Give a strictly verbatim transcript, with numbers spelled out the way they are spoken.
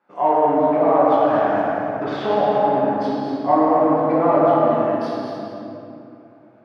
Always God's path. The salt lands are always God's lands.